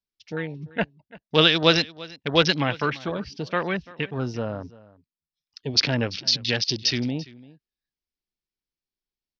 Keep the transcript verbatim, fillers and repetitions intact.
Stream. Well, it wasn't. It wasn't my first choice to start with. It was. Uh, it was kind of suggested to me.